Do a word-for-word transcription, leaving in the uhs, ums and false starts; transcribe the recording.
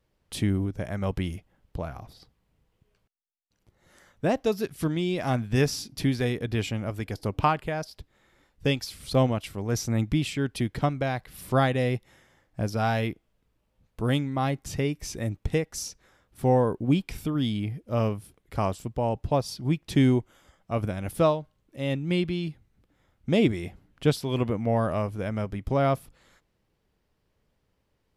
to the M L B playoffs. That does it for me on this Tuesday edition of the Gusto Podcast. Thanks so much for listening. Be sure to come back Friday as I bring my takes and picks for week three of college football, plus week two of the N F L, and maybe, maybe just a little bit more of the M L B playoff.